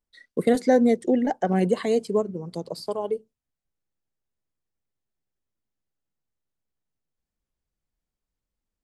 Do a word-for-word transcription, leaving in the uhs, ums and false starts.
وفي ناس تانية تقول لا، ما هي دي حياتي برضو، ما انتوا هتأثروا عليه.